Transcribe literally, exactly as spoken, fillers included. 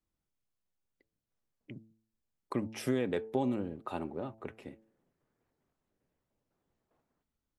그럼 주에 몇 번을 가는 거야? 그렇게.